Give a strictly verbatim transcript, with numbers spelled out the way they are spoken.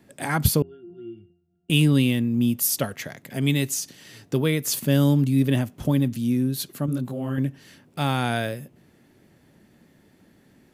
absolutely Alien meets Star Trek. I mean, it's the way it's filmed. You even have point of views from the Gorn. Uh,